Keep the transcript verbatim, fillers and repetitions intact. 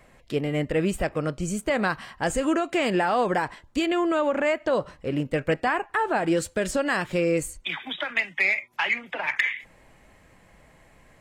quien en entrevista con Notisistema aseguró que en la obra tiene un nuevo reto, el interpretar a varios personajes. Y justamente hay un track